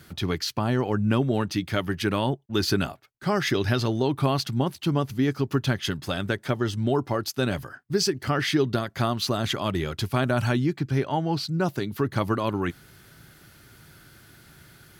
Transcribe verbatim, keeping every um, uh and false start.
To expire or no warranty coverage at all? Listen up. CarShield has a low-cost month-to-month vehicle protection plan that covers more parts than ever. Visit carshield.com slash audio to find out how you could pay almost nothing for covered auto repair.